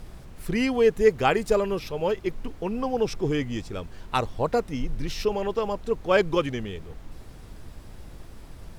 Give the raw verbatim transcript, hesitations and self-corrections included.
ফ্রিওয়েতে গাড়ি চালানোর সময় একটু অন্যমনস্ক হয়ে গিয়েছিলাম আর হঠাৎই দৃশ্যমানতা মাত্র কয়েক গজ নেমে এলো।